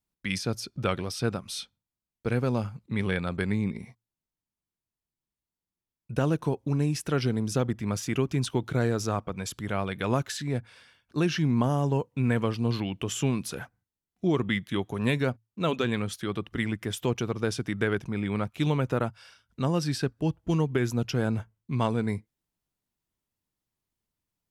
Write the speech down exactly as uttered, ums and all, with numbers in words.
Pisac Douglas Adams. Prevela Milena Benini. Daleko u neistraženim zabitima sirotinskog kraja zapadne spirale galaksije leži malo, nevažno žuto sunce. U orbiti oko njega, na udaljenosti od otprilike sto četrdeset devet milijuna kilometara, nalazi se potpuno beznačajan maleni